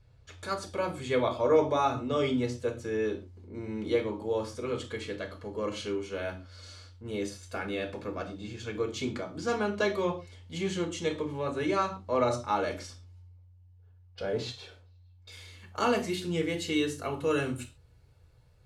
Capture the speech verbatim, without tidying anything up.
Kacpra wzięła choroba, no i niestety mm, jego głos troszeczkę się tak pogorszył, że nie jest w stanie poprowadzić dzisiejszego odcinka. W zamian tego dzisiejszy odcinek poprowadzę ja oraz Alex. Cześć. Alex, jeśli nie wiecie, jest autorem